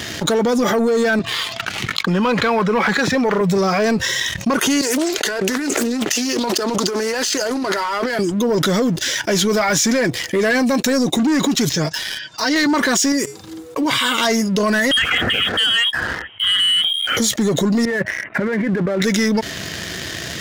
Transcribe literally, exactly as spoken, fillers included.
وكلبات waxa weeyaan nimankan wadan waxa ka sii marrad lahayn markii kaadirintii intii ama gudoomiyaashii ay u magacaabeen gobolka Hawd ay soo daacasileen ilaayan dantayadu kulmiye ku jirta ayay markaasi waxa ay dooneen xisbiga kulmiye habeenkii dabaaldegay